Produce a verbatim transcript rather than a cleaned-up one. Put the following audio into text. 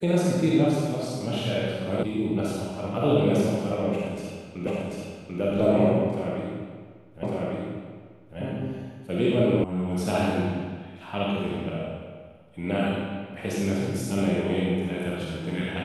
في ناس كتير نفس نفس ماشية القناة دي، وناس محترمة، أغلب الناس محترمة مش كده، ده ده بلان مقتنع بيه، مقتنع بيه، تمام؟ فليه بقى نسهل حركة النقل بحيث الناس بتستنى يومين ثلاثة عشان تنقل